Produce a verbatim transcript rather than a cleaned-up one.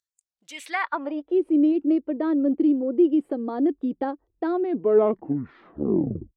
जिसलै अमरीकी सीनेट ने प्रधानमंत्री मोदी गी सम्मानत कीता तां में बड़ा खुश हा।